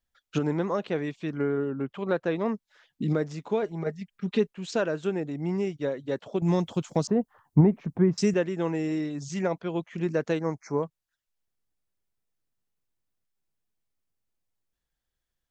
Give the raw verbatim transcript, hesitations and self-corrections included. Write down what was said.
J'en ai même un qui avait fait le, le tour de la Thaïlande. Il m'a dit quoi? Il m'a dit que Phuket, tout ça, la zone, elle est minée. Il y a, il y a trop de monde, trop de Français. Mais tu peux essayer d'aller dans les îles un peu reculées de la Thaïlande, tu vois.